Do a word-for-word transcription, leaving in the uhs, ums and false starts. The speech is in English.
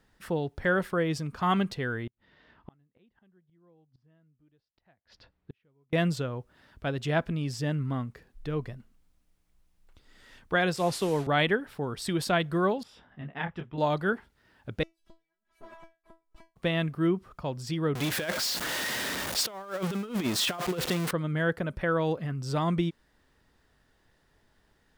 full paraphrase and commentary on an eight hundred year old Zen Buddhist text, the Shobogenzo, by the Japanese Zen monk Dogen. Brad is also a writer for Suicide Girls, an active blogger, a band group called Zero Defects, star of the movies Shoplifting from American Apparel and Zombie.